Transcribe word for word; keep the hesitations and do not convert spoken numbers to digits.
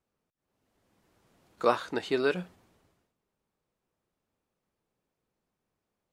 Glacn na Hiaráire